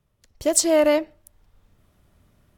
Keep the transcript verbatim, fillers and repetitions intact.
Piacere.